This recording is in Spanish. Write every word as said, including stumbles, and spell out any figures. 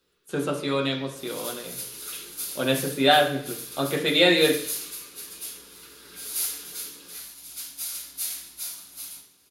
sensaciones, emociones o necesidades incluso, aunque sería divertido.